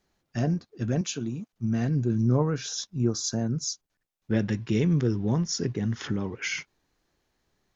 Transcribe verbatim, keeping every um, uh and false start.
And, eventually, man will nourish your sense, where the game will once again flourish.